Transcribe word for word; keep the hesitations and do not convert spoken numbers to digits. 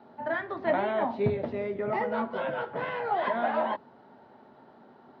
Trándose vino. Ah, sí, sí, yo lo conozco.